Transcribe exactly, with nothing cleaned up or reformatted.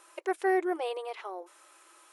I preferred remaining at home.